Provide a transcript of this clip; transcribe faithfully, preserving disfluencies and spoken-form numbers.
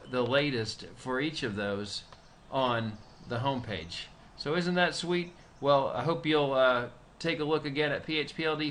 the latest for each of those on the home page. So isn't that sweet? Well, I hope you'll uh, take a look again at P H P L D